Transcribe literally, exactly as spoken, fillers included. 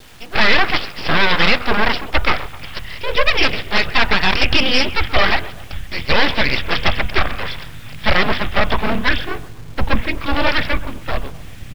Y claro que solo esto no resulta claro. Yo estaría dispuesta a pagarle quinientos dólares. Yo estaría dispuesta a aceptarlos. ¿Cerramos el trato con un beso o con cinco dólares al contado?